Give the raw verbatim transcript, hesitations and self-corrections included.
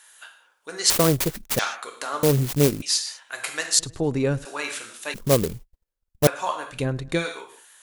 When this scientific chap got down on his knees and commenced to pull the earth away from the fake mummy, my partner began to gurgle,